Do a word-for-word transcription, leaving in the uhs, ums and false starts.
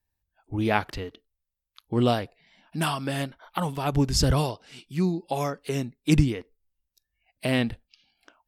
reacted. We're like, nah, man, I don't vibe with this at all. You are an idiot. And